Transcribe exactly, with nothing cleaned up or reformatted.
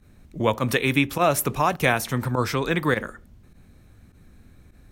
Welcome to A V Plus, the podcast from Commercial Integrator.